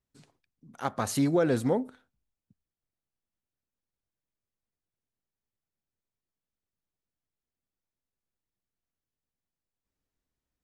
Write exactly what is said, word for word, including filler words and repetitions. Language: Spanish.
apacigua el smog.